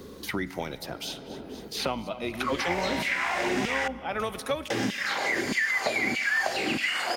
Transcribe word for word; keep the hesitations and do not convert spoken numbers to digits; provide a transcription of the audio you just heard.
three-point attempts. Somebody coaching wise? No, I don't know if it's coaching.